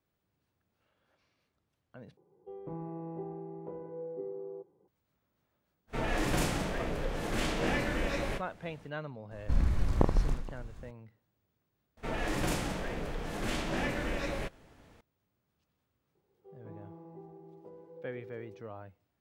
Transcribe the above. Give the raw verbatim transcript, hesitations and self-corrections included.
And it's It's like painting animal hair. Similar kind of thing. There we go. Very, very dry.